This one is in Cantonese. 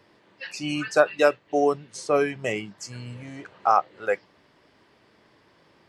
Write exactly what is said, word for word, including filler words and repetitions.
資質一般，雖未至於壓力